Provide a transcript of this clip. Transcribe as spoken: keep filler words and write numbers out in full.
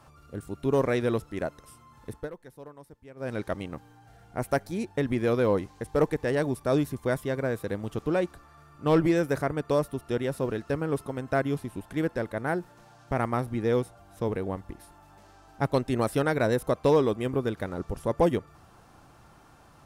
el futuro rey de los piratas. Espero que Zoro no se pierda en el camino. Hasta aquí el video de hoy, espero que te haya gustado y si fue así agradeceré mucho tu like. No olvides dejarme todas tus teorías sobre el tema en los comentarios y suscríbete al canal para más videos sobre One Piece. A continuación agradezco a todos los miembros del canal por su apoyo.